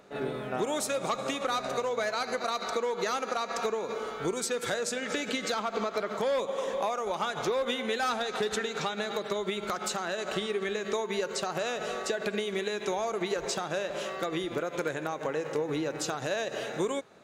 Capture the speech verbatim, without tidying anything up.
गुरु से भक्ति प्राप्त करो, वैराग्य प्राप्त करो, ज्ञान प्राप्त करो। गुरु से फैसिलिटी की चाहत मत रखो। और वहाँ जो भी मिला है खिचड़ी खाने को तो भी अच्छा है, खीर मिले तो भी अच्छा है, चटनी मिले तो और भी अच्छा है, कभी व्रत रहना पड़े तो भी अच्छा है। गुरु